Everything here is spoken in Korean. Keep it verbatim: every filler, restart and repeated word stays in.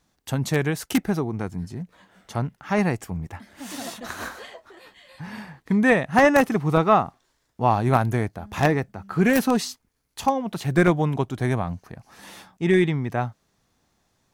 전체를 스킵해서 본다든지 전 하이라이트 봅니다. 근데 하이라이트를 보다가 와 이거 안 되겠다 봐야겠다 그래서 시, 처음부터 제대로 본 것도 되게 많고요. 일요일입니다.